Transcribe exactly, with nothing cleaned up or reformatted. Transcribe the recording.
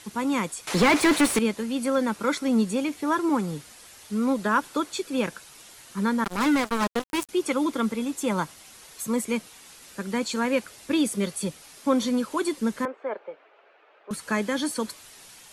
понять. Я тетю Свету видела на прошлой неделе в филармонии. Ну да, в тот четверг. Она нормальная была, только из Питера утром прилетела. В смысле, когда человек при смерти, он же не ходит на концерты. Пускай даже собственно.